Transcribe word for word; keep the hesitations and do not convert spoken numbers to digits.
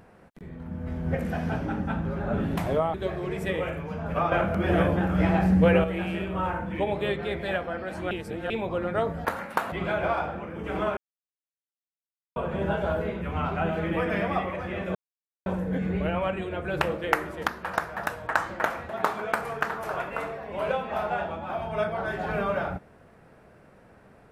Ahí va. Dice, bueno, ¿y cómo que qué espera para el próximo año? ¿Seguimos con los rock? Sí, claro, mucho más. Bueno, Barrio, un aplauso a ustedes. Vamos por la cuarta edición ahora.